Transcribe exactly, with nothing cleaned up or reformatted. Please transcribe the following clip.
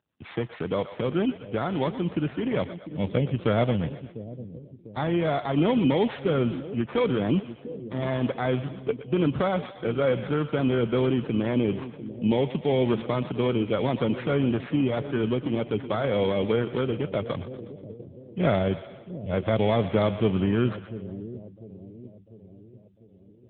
Six adult children. John, welcome to the studio. Well, thank you for having me. I uh, I know most of your children, and I've been impressed as I observed them their ability to manage multiple responsibilities at once. I'm starting to see after looking at this bio uh, where where they get that from. Yeah, I, I've had a lot of jobs over the years.